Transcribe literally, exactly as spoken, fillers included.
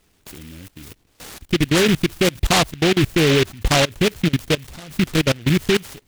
To the greatest extent possible, we stay away from politics, we instead concentrate on research